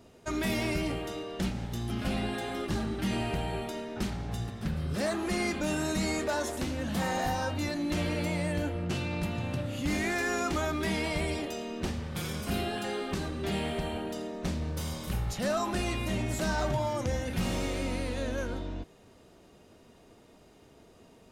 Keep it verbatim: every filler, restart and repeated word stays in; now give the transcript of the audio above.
Let me believe I still have you near. Humor me. Tell me things I wanna hear.